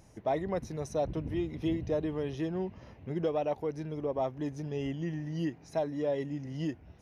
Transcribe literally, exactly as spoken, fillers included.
Pas qui mentir dans ça, toute vérité devant genou, nous ne doit pas d'accord dire, nous ne doit pas vouloir dire mais il est lié, ça lié à il est lié.